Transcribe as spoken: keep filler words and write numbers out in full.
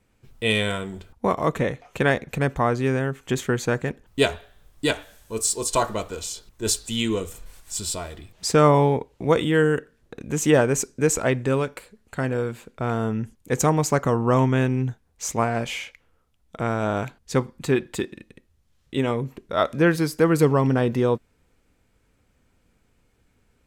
And well, okay. Can I can I pause you there just for a second? Yeah. Yeah. Let's let's talk about this. This view of society. So what you're this yeah, this this idyllic kind of um it's almost like a Roman slash uh so to to you know, uh, there's this there was a Roman ideal